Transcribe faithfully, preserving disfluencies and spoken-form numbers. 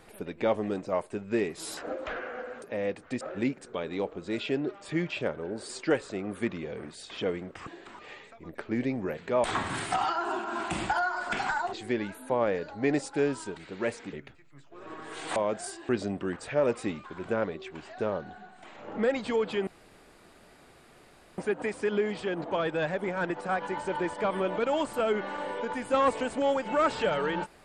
for the government after this. Aired leaked by the opposition, two channels stressing videos showing, including Red Guard. Ishvili fired ministers and arrested guards. Prison brutality, but the damage was done. Many Georgians are disillusioned by the heavy-handed tactics of this government, but also the disastrous war with Russia in